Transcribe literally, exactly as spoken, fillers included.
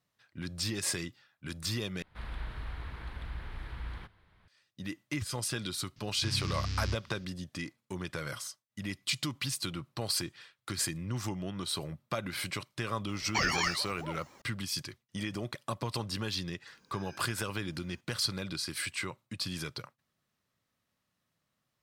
Le D S A, le D M A. Il est essentiel de se pencher sur leur adaptabilité au métaverse. Il est utopiste de penser que ces nouveaux mondes ne seront pas le futur terrain de jeu des annonceurs et de la publicité. Il est donc important d'imaginer comment préserver les données personnelles de ces futurs utilisateurs.